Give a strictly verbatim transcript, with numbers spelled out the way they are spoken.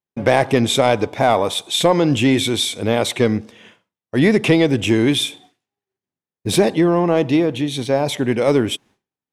back inside the palace, summoned Jesus and asked him, "Are you the king of the Jews?" "Is that your own idea?" Jesus asked, "or did others